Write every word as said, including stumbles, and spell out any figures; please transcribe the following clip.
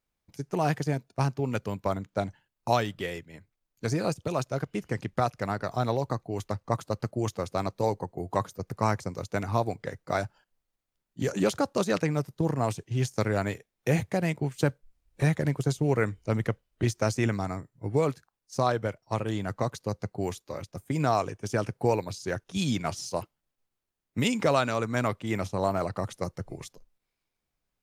Sitten tullaan ehkä siihen vähän tunnetumpaan nyt tämän iGameen. Ja siellä sitten pelasit aika pitkänkin pätkän aika, aina lokakuusta kaksituhattakuusitoista aina toukokuun kaksituhattakahdeksantoista ennen Havun keikkaa. Ja, ja jos katsoo sieltäkin noita turnaushistoriaa, niin ehkä, niinku se, ehkä niinku se suurin, tai mikä pistää silmään, on World Cyber Arena kaksituhattakuusitoista, finaalit ja sieltä kolmas sija Kiinassa. Minkälainen oli meno Kiinassa Lanella kaksituhattakuusitoista?